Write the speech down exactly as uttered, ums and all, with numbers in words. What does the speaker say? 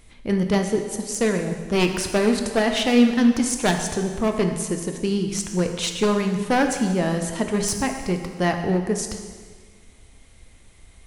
In the deserts of Syria they exposed their shame and distress to the provinces of the east, which during thirty years had respected their august